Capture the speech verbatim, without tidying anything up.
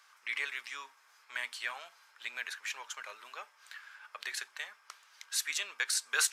Detail review मैं किया हूँ, लिंक मैं डिस्क्रिप्शन बॉक्स में डाल दूँगा, आप देख सकते हैं। Speech in best